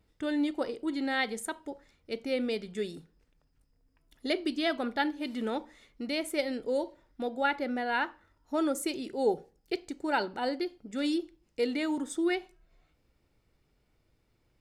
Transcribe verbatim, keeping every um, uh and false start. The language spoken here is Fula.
tolni ko e ujunaaje sappo e temedde joyi. Lebbi jeegom tan heddino nde C N O mo Guatemala hono C I O ƴetti kural ɓalde joyi e lewru suwe